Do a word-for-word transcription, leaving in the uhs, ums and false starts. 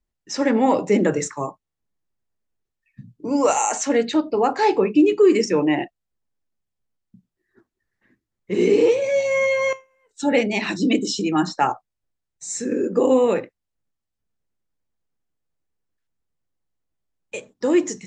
それも全裸ですか？うわー、それちょっと若い子行きにくいですよね。ええ、それね、初めて知りました。すごい。え、ドイツって